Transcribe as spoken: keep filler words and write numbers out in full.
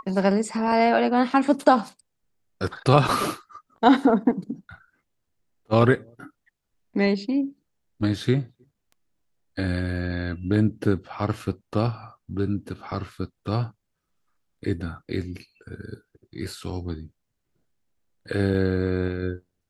تغلسها عليا يقول لك انا حرف الطه. الطه. طارق. ماشي. ماشي. آه بنت بحرف الطه، بنت بحرف الطه. ايه ده؟ ايه ال- آه، ايه الصعوبة دي؟ آه